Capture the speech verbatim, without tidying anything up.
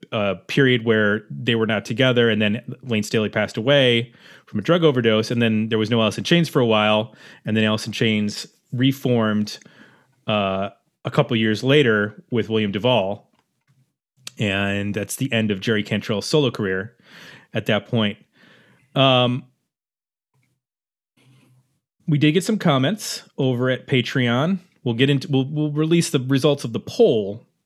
a period where they were not together, and then Lane Staley passed away from a drug overdose, and then there was no Alice in Chains for a while, and then Alice in Chains reformed uh, a couple years later with William Duvall, and that's the end of Jerry Cantrell's solo career at that point. Um, we did get some comments over at Patreon. We'll get into we'll we'll release the results of the poll